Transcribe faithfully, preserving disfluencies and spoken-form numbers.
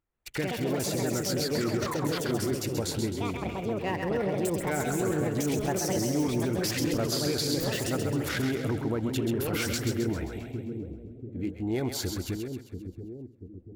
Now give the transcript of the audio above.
Как вела себя нацистская верховность, вы эти последние дни? Как проходил процесс, Нюрнбергский процесс над бывшими руководителями фашистской Германии? Ведь немцы потеряли...